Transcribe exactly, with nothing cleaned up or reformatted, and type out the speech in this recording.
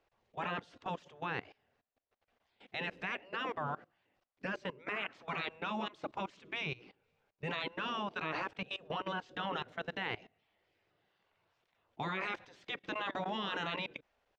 what I'm supposed to weigh. And if that number doesn't match what I know I'm supposed to be, then I know that I have to eat one less donut for the day. Or I have to skip the number one and I need to